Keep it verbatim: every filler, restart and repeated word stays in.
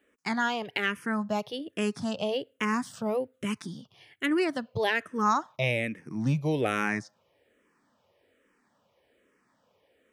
And I am Afro Becky, aka Afro Becky. And we are the Black Law and Legal Lies